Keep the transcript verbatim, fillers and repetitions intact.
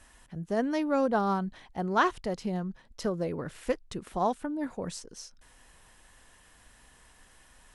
And then they rode on and laughed at him till they were fit to fall from their horses.